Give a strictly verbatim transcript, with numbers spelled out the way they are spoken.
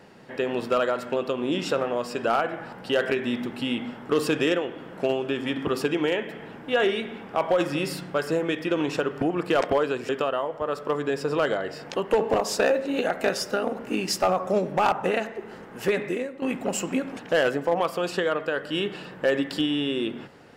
Temos delegados plantonistas na nossa cidade que acredito que procederam com o devido procedimento e aí, após isso, vai ser remetido ao Ministério Público e após a Justiça Eleitoral para as providências legais. Doutor, procede a questão que estava com o bar aberto, vendendo e consumindo? É, as informações que chegaram até aqui é de que